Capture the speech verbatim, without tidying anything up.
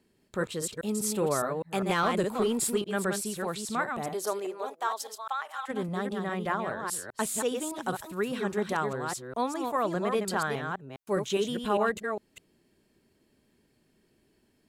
Purchased in-store. And now the Queen Sleep Number C four smart bed is only one thousand five hundred ninety-nine dollars, a saving of three hundred dollars, only for a limited time. For J D Power